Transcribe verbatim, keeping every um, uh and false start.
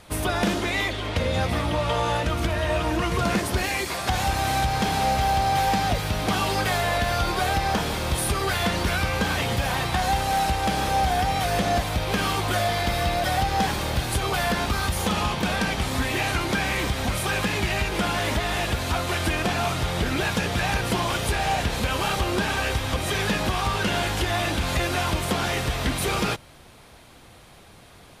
Find me, everyone of it reminds me. I won't ever surrender like that. I know better to ever fall back. The enemy was living in my head. I ripped it out and left it there for dead. Now I'm alive, I'm feeling born again, and I will fight until the